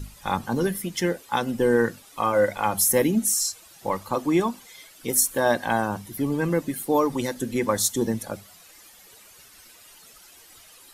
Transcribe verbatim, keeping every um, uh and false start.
Um, another feature under our uh, settings for Cogwheel is that uh, if you remember before, we had to give our student a